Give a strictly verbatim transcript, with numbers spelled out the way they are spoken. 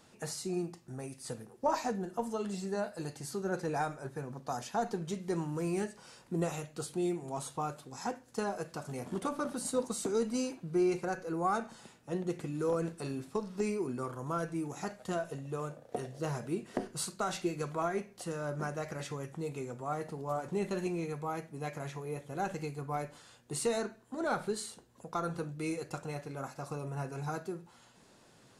السيند ميت سبعة واحد من أفضل الأجهزة التي صدرت للعام ألفين وأربعة عشر. هاتف جدا مميز من ناحية التصميم ومواصفات وحتى التقنيات. متوفر في السوق السعودي بثلاث ألوان، عندك اللون الفضي واللون الرمادي وحتى اللون الذهبي. ستة عشر جيجا بايت مع ذاكرة عشوائية اثنين جيجا بايت واثنين وثلاثين جيجا بايت بذاكرة عشوائية ثلاثة جيجا بايت بسعر منافس مقارنة بالتقنيات اللي راح تاخذها من هذا الهاتف.